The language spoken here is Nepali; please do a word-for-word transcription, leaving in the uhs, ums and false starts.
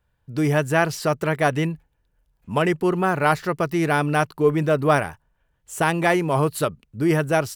दुई हजार सत्रका दिन मणिपुरमा राष्ट्रपति रामनाथ कोविन्दद्वारा साङ्गाई महोत्सव दुई हजार